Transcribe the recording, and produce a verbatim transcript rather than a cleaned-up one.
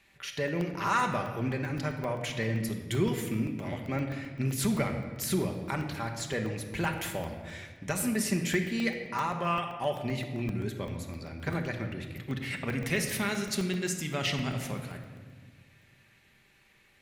Stellung, aber um den Antrag überhaupt stellen zu dürfen, braucht man einen Zugang zur Antragsstellungsplattform. Das ist ein bisschen tricky, aber auch nicht unlösbar, muss man sagen. Können wir gleich mal durchgehen. Gut, aber die Testphase zumindest, die war schon mal erfolgreich.